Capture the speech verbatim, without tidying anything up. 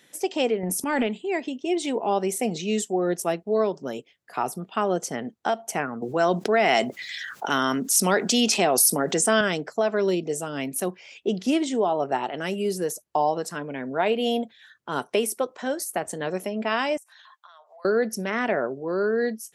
sophisticated and smart. And here he gives you all these things. Use words like worldly, cosmopolitan, uptown, well-bred, um, smart details, smart design, cleverly designed. So it gives you all of that. And I use this all the time when I'm writing uh, Facebook posts. That's another thing, guys. Uh, words matter. Words